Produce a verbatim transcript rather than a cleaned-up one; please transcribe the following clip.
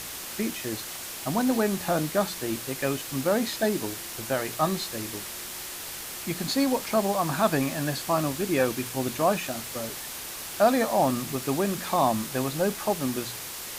features, and when the wind turned gusty, it goes from very stable to very unstable. You can see what trouble I'm having in this final video before the dry shaft broke. Earlier on, with the wind calm, there was no problem with